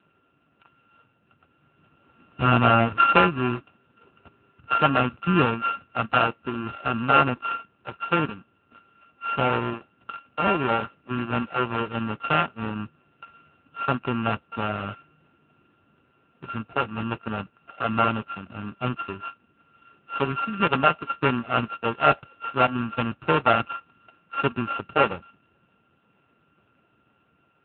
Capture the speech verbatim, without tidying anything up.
And I showed you some ideas about the harmonics of coding. So earlier we went over in the chat room something that uh, is important when looking at harmonics and, and entries. So we see here the market spin on state up, so that means any pullback should be supportive.